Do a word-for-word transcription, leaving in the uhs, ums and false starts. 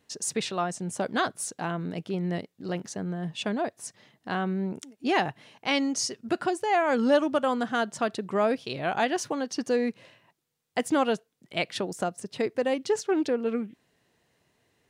specialise in soap nuts. Um, again, the link's in the show notes. Um, yeah, and because they are a little bit on the hard side to grow here, I just wanted to do, it's not an actual substitute, but I just want to do a little